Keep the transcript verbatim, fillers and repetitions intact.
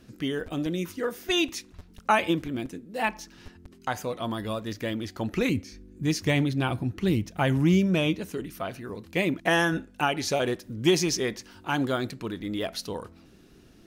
appear underneath your feet. I implemented that. I thought, oh my god, this game is complete. This game is now complete. I remade a thirty-five year old game and I decided this is it. I'm going to put it in the App Store.